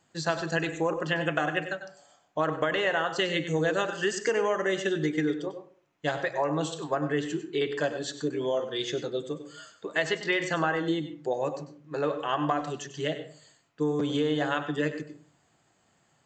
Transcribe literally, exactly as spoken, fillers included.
हिसाब से चौंतीस परसेंट का टारगेट था और बड़े आराम से हिट हो गया था। और रिस्क रिवॉर्ड रेशियो तो देखिए दोस्तों यहाँ पे almost one raise to eight का रिस्क रिवॉर्ड रेशियो था दोस्तों। तो ऐसे ट्रेड्स हमारे लिए बहुत मतलब आम बात हो चुकी है। तो ये यहाँ पे जो है